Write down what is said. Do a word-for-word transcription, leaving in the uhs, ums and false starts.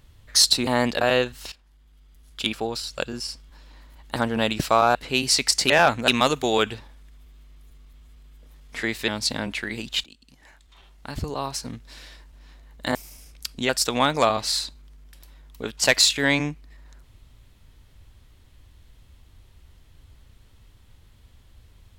and I've GeForce, that is, one eighty-five P sixty. Yeah, the motherboard. True Film Sound, True H D. I feel awesome. And yeah, it's the wine glass with texturing.